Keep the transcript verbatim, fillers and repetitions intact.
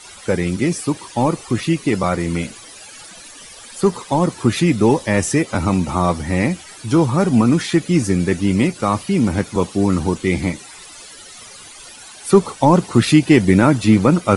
करेंगे सुख और खुशी के बारे में। सुख और खुशी दो ऐसे अहम भाव हैं जो हर मनुष्य की जिंदगी में काफी महत्वपूर्ण होते हैं। सुख और खुशी के बिना जीवन